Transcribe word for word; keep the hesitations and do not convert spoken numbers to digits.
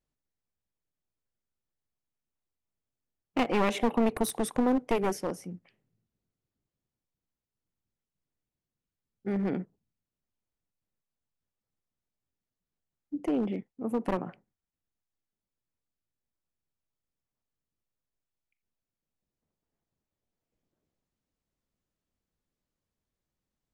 É, eu acho que eu comi cuscuz com manteiga só, assim. Uhum. Entendi. Eu vou provar.